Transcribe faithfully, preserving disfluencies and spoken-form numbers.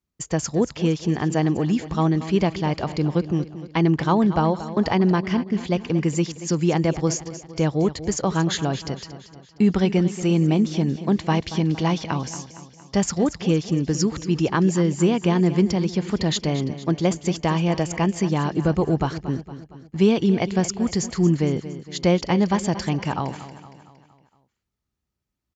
Das Rotkehlchen an seinem olivbraunen Federkleid auf dem Rücken, einem grauen Bauch und einem markanten Fleck im Gesicht sowie an der Brust, der rot bis orange leuchtet. Übrigens sehen Männchen und Weibchen gleich aus. Das Rotkehlchen besucht wie die Amsel sehr gerne winterliche Futterstellen und lässt sich daher das ganze Jahr über beobachten. Wer ihm etwas Gutes tun will, stellt eine Wassertränke auf.